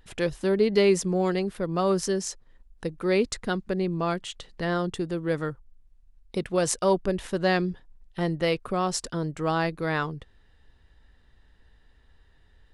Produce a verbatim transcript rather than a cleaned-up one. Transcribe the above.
After thirty days' mourning for Moses, the great company marched down to the river. It was opened for them, and they crossed on dry ground.